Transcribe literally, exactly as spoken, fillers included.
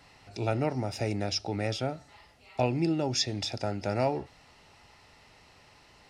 L'enorme feina escomesa, el mil nou-cents setanta-nou